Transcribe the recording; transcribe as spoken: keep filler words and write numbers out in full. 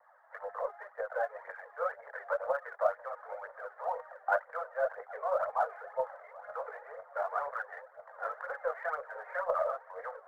Дмитров, театральный режиссер и преподаватель по актерскому мастерству, актер театра и кино Роман Шиповский. Добрый день. Да, добрый день. Расскажите вообще нам сначала о своем